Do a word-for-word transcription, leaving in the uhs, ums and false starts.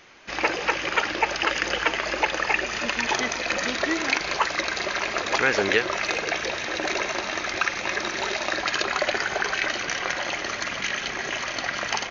Ouais, j'aime bien.